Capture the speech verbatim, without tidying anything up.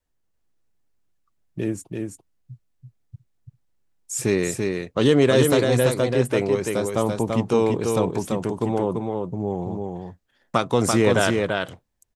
Es, Sí. sí. Oye, mira, Oye, esta, mira, esta, esta mira que esta tengo, que esta tengo, está esta un está un poquito, está un poquito, está un poquito poquito como, como, como como para para considerar. considerar.